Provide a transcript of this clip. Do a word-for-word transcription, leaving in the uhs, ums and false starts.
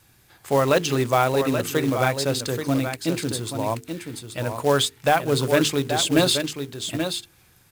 for allegedly violating the Freedom of Access to Clinic Entrances Law. And of course, that was eventually dismissed.